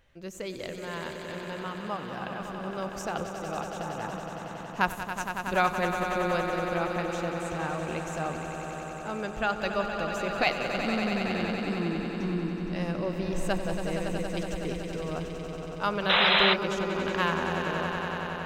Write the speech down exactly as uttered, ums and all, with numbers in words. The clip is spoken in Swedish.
Du säger med, med mamma att göra, för hon har också alltid varit så här, haft bra självförtroende och bra självkänsla och liksom, ja men prata gott om sig själv. Mm, mm, mm. Och visat att det är väldigt viktigt och ja men att man duger som man är.